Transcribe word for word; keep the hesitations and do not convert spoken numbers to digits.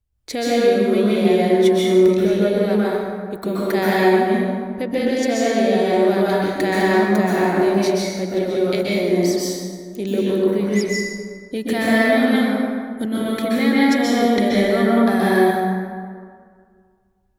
calo yo me yeya acungo pi lwak i kom kare pe bedo calo yeya lwak i kare mukare pa jo A Ms i lobo Greece. I kare no onongo kineno calo mutende romo a